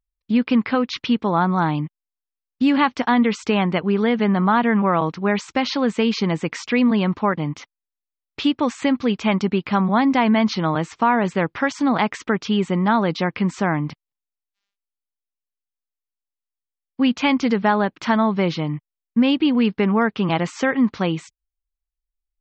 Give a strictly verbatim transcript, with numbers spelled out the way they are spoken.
You can coach people online. You have to understand that we live in the modern world where specialization is extremely important. People simply tend to become one-dimensional as far as their personal expertise and knowledge are concerned. We tend to develop tunnel vision. Maybe we've been working at a certain place